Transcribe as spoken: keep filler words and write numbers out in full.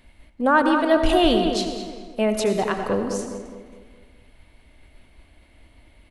"Not even a page," answered the echoes.